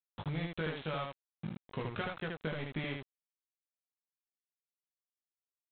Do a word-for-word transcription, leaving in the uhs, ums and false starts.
תוכנית שם כל כך יפה איתי,